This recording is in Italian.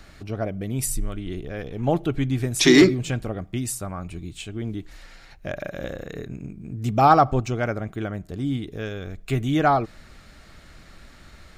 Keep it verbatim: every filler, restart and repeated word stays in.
giocare benissimo lì, è, è molto più difensivo sì. di un centrocampista Mandžukić, quindi eh, Dybala può giocare tranquillamente lì, eh, Khedira